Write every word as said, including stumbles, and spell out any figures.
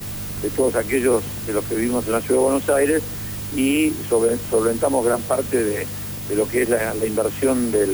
de todos aquellos de los que vivimos en la Ciudad de Buenos Aires y solventamos gran parte de, de lo que es la, la inversión del